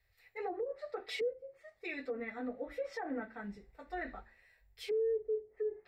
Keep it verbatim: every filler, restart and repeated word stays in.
でももうちょっと休日っていうとね、あの、オフィシャルな感じ。例えば、休日